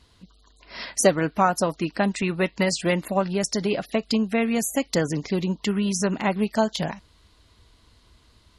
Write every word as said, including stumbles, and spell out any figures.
Several parts of the country witnessed rainfall yesterday, affecting various sectors including tourism, agriculture,